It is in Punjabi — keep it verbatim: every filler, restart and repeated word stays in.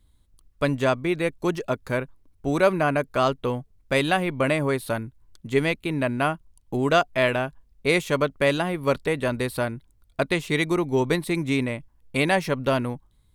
ਪੰਜਾਬੀ ਦੇ ਕੁੱਝ ਅੱਖਰ ਪੂਰਵ ਨਾਨਕ ਕਾਲ ਤੋਂ ਪਹਿਲਾਂ ਹੀ ਬਣੇ ਹੋਏ ਸਨ, ਜਿਵੇਂ ਕਿ ਨੱਨਾ, ਊੜਾ, ਐੜਾ ਇਹ ਸ਼ਬਦ ਪਹਿਲਾਂ ਹੀ ਵਰਤੇ ਜਾਂਦੇ ਸਨ ਅਤੇ ਸ੍ਰੀ ਗੁਰੂ ਗੋਬਿੰਦ ਸਿੰਘ ਜੀ ਨੇ ਇਨ੍ਹਾਂ ਸ਼ਬਦਾਂ ਨੂੰ